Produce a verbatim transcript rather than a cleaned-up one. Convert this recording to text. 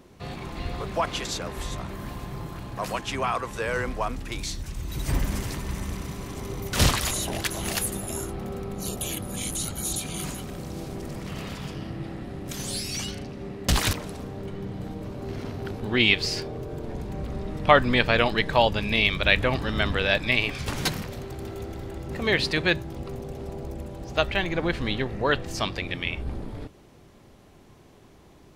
But watch yourself, son. I want you out of there in one piece. So powerful. Look at Reeves and his team. Reeves. Pardon me if I don't recall the name, but I don't remember that name. Come here, stupid. Stop trying to get away from me. You're worth something to me.